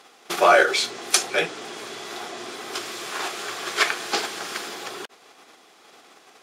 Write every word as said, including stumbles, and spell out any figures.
pliers. Okay.